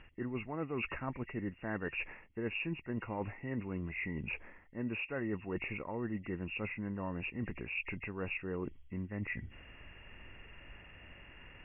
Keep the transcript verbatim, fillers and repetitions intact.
It was one of those complicated fabrics that have since been called handling machines, and the study of which has already given such an enormous impetus to terrestrial invention.